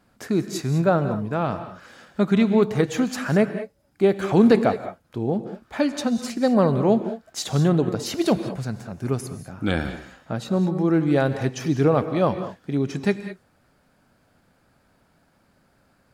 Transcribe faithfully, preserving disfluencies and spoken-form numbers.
증가한 겁니다. 그리고 대출 잔액의 가운데값도 팔천칠백만 원으로 전년도보다 십이 점 구 퍼센트나 늘었습니다. 네. 아, 신혼부부를 위한 대출이 늘어났고요. 그리고 주택